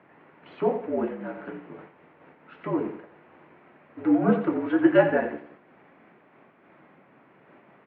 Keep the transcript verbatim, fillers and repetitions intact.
Все поле накрыло. Что это? Думаю, что вы уже догадались.